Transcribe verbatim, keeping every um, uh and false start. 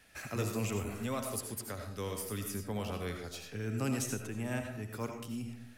Ale zdążyłem. Niełatwo z Pucka do stolicy Pomorza dojechać. No niestety nie. Korki,